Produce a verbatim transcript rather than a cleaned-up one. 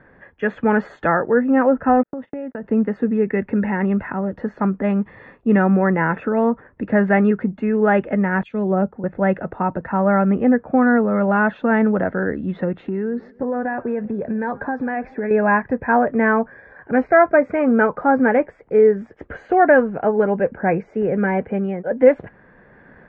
just want to start working out with colorful shades, I think this would be a good companion palette to something, you know, more natural, because then you could do like a natural look with like a pop of color on the inner corner, lower lash line, whatever you so choose. Below that, we have the Melt Cosmetics Radioactive palette. Now, I'm going to start off by saying Melt Cosmetics is sort of a little bit pricey in my opinion. This